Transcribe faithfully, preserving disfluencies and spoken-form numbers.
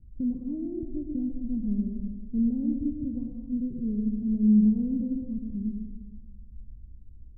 When the island was left behind, the men took the wax from their ears and then bound their captains.